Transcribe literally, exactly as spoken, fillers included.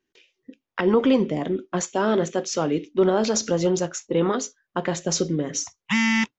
El nucli intern està en estat sòlid donades les pressions extremes a què està sotmès.